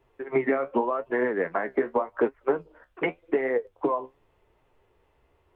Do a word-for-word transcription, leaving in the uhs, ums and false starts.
milyar dolar nerede? Merkez Bankası'nın tek de kural